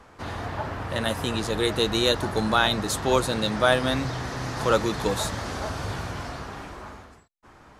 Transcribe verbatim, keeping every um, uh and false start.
And I think it's a great idea to combine the sports and the environment for a good cause.